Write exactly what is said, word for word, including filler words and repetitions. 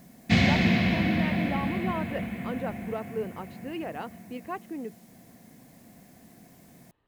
Son günlerde yağmur yağdı. Ancak kuraklığın açtığı yara birkaç günlük